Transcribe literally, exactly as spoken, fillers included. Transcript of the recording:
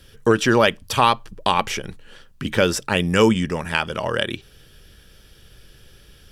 or it's your like top option because I know you don't have it already.